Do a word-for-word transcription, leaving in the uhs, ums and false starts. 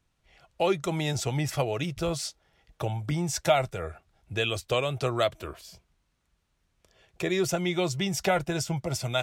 Hoy comienzo mis favoritos con Vince Carter, de los Toronto Raptors. Queridos amigos, Vince Carter es un personaje